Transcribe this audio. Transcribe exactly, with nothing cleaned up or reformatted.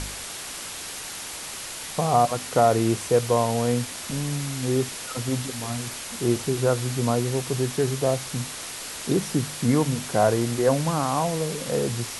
Fala, cara, esse é bom, hein? Hum, esse eu já vi demais. Esse eu já vi demais, eu vou poder te ajudar sim. Esse filme, cara, ele é uma aula é, de